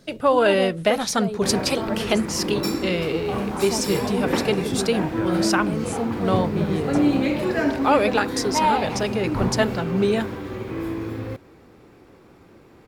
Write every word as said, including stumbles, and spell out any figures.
på, øh, hvad der sådan potentielt kan ske, øh, hvis øh, de her forskellige systemer bryder sammen, når vi... Øh, og jo ikke lang tid, så har vi altså ikke kontanter mere.